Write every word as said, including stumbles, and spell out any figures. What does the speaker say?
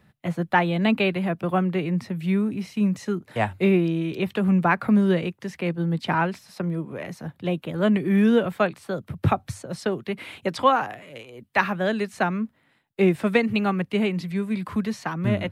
altså Diana gav det her berømte interview i sin tid, ja. øh, efter hun var kommet ud af ægteskabet med Charles, som jo altså lagde gaderne øde, og folk sad på pubs og så det. Jeg tror, der har været lidt samme øh, forventning om, at det her interview ville kunne det samme, mm. at